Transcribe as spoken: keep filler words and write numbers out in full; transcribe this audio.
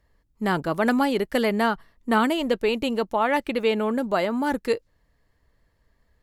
நான் கவனமா இருக்கலன்னா நானே இந்த பெயிண்டிங்க பாழாக்கிடுவேனோன்னு பயமா இருக்கு.